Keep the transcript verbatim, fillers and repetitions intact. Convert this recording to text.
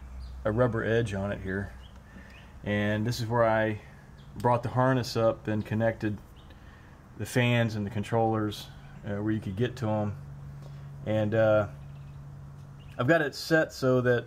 a rubber edge on it here, and this is where I brought the harness up and connected the fans and the controllers uh, where you could get to them. And uh, I've got it set so that